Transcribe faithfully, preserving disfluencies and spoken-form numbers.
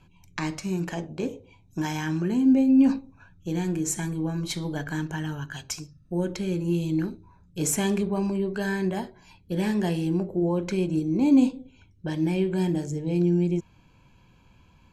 ate enkadde nga ya mulembe nnyo era ng'esangibwa mu kibuga Kampala wakati. Wooteeri eno esangibwa mu Uganda era nga y'emu ku wooteeri ennene bannayuganda ze beenyumiriza.